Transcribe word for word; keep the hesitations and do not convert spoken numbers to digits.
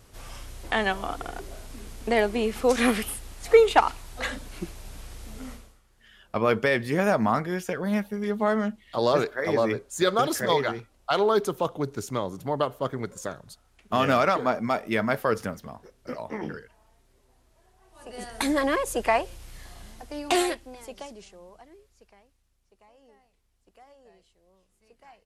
ano, there'll be photos, screenshot. I'm like, babe, do you have that mongoose that ran through the apartment? I love That's it. Crazy. I love it. See, I'm not That's a smell crazy. guy. I don't like to fuck with the smells. It's more about fucking with the sounds. Oh yeah. no, I don't. My, my yeah, my farts don't smell at all. Period. Ano? Si Kai? Ate yung si Kai di show. Ano? Si Kai? Si Kai? Si Kai di show. Si Kai.